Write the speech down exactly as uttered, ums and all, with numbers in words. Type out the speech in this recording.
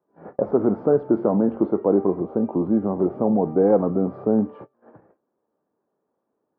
Essa versão especialmente que eu separei para você, inclusive, é uma versão moderna, dançante.